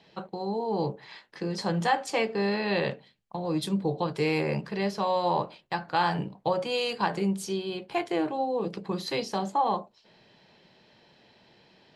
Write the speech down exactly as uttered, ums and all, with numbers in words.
하고 그 전자책을 어, 요즘 보거든. 그래서 약간 어디 가든지 패드로 이렇게 볼 수 있어서